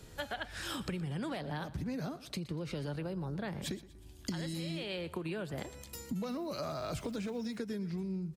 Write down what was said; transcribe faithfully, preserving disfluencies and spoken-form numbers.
Primera novel·la? La primera. Hosti, tu, això és arribar i moldre, eh? Sí. Ha de ser curiós, eh? Bueno, escolta, això vol dir que tens un